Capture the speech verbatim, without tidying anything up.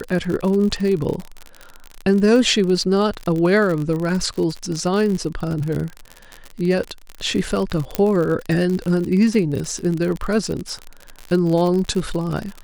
at her own table, and though she was not aware of the rascal's designs upon her, yet she felt a horror and uneasiness in their presence, and longed to fly.